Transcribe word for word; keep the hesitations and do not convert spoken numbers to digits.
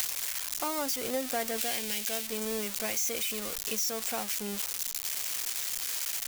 All was witnessed by the guard and my girl beaming with pride said she is so proud of me.